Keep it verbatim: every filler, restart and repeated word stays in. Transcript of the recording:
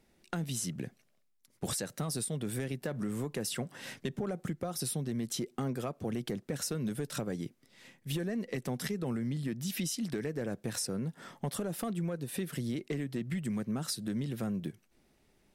invisibles. Pour certains, ce sont de véritables vocations, mais pour la plupart, ce sont des métiers ingrats pour lesquels personne ne veut travailler. Violaine est entrée dans le milieu difficile de l'aide à la personne entre la fin du mois de février et le début du mois de mars deux mille vingt-deux.